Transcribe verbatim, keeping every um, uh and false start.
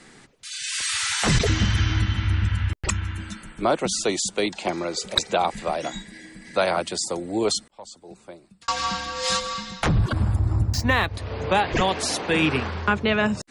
Motorists see speed cameras as Darth Vader. They are just the worst possible thing. Snapped, but not speeding. I've never